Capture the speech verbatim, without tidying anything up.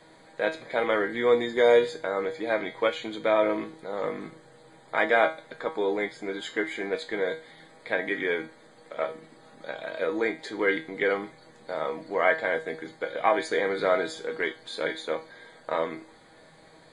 that's kind of my review on these guys. Um, if you have any questions about them, um, I got a couple of links in the description that's going to kind of give you a, a, a link to where you can get them, um, where I kind of think is better. Obviously Amazon is a great site, so um,